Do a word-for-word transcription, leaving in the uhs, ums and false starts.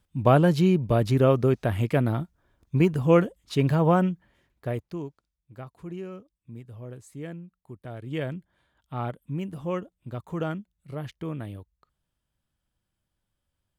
ᱵᱟᱞᱟᱡᱤ ᱵᱟᱡᱤᱨᱟᱣ ᱫᱚᱭ ᱛᱟᱦᱮᱸᱠᱟᱱᱟ ᱢᱤᱫᱦᱚᱲ ᱪᱮᱸᱜᱷᱟᱣᱟᱱ ᱠᱟᱹᱭᱛᱩᱠ ᱜᱟᱹᱠᱷᱩᱲᱤᱭᱟᱹ, ᱢᱤᱫᱦᱚᱲ ᱥᱤᱭᱟᱹᱱ ᱠᱩᱴᱟᱹᱨᱤᱭᱟᱱ ᱟᱨ ᱢᱤᱫᱦᱚᱲ ᱜᱟᱹᱠᱷᱩᱲᱟᱱ ᱨᱟᱥᱴᱨᱚ ᱱᱟᱭᱚᱠ ᱾